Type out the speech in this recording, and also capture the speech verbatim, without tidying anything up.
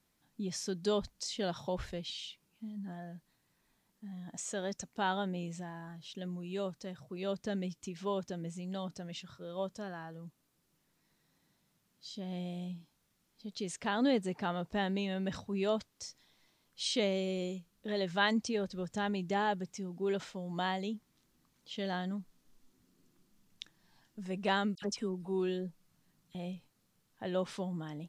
היסודות של החופש, כן, עשרת הפרמיז, השלמויות, האיכויות המיטיבות, המזינות, המשחררות הללו. ש... חושבת שהזכרנו את זה כמה פעמים, הן איכויות שרלוונטיות באותה מידה בתרגול הפורמלי שלנו, וגם בתרגול אה, הלא פורמלי.